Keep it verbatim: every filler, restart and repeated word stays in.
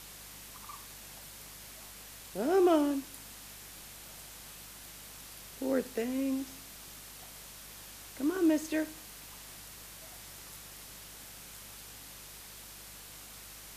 Come on. Poor things. Come on, mister.